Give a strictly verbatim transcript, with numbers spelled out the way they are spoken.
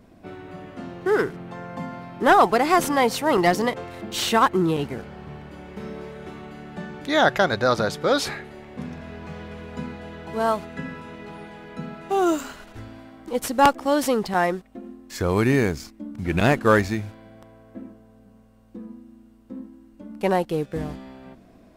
Hmm. No, but it has a nice ring, doesn't it? Schottenjäger. Yeah, it kind of does, I suppose. Well, it's about closing time. So it is. Good night, Gracie. Good night, Gabriel.